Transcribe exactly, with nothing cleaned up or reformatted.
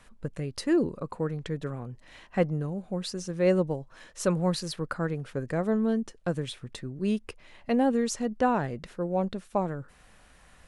but they too, according to Dron, had no horses available. Some horses were carting for the government, others were too weak, and others had died for want of fodder.